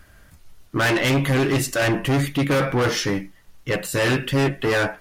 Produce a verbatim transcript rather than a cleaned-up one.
Mein Enkel ist ein tüchtiger Bursche, erzählte der